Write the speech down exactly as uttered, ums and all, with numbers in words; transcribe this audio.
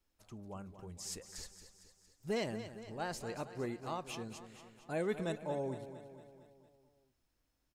to one point six. Then, lastly, upgrade options. I recommend all